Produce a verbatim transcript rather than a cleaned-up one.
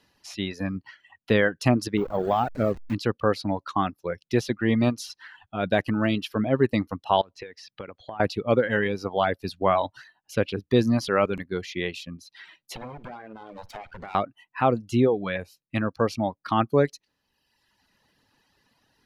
season, there tends to be a lot of interpersonal conflict, disagreements uh, that can range from everything from politics, but apply to other areas of life as well, such as business or other negotiations. Today, Brian and I will talk about how to deal with interpersonal conflict